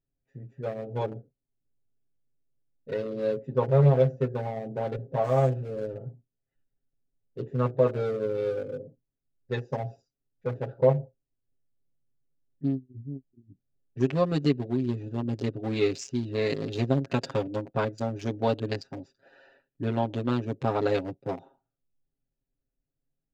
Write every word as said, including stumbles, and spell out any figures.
Tu, tu as un vol. Et euh, tu dois vraiment rester dans, dans les parages euh, et tu n'as pas de d'essence. Tu vas faire quoi? Mhm. Je dois me débrouiller, je dois me débrouiller. Si j'ai j'ai vingt-quatre heures, donc par exemple, je bois de l'essence. Le lendemain, je pars à l'aéroport.